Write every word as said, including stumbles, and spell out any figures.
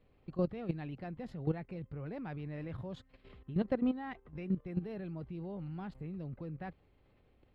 Picoteo en Alicante asegura que el problema viene de lejos y no termina de entender el motivo, más teniendo en cuenta